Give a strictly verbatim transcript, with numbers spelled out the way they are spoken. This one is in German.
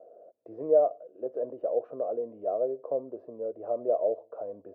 Die sind ja letztendlich auch schon alle in die Jahre gekommen. Das sind ja, die haben ja auch kein